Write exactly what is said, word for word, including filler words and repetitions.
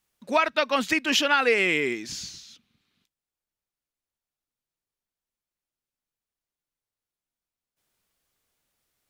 Quarto Constitucionales.